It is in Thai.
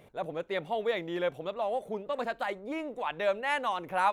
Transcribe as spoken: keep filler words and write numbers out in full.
แล้วผมจะเตรียมห้องไว้อย่างดีเลยผมรับรองว่าคุณต้องประทับใจยิ่งกว่าเดิมแน่นอนครับ